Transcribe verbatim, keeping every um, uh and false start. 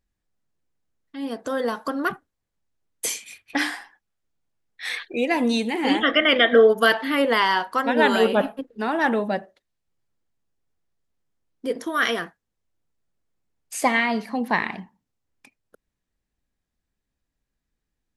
Hay là tôi là con mắt? Ý là nhìn á Ý là hả? cái này là đồ vật hay là Nó con là đồ người vật, hay nó là đồ vật. điện thoại à? Sai, không phải.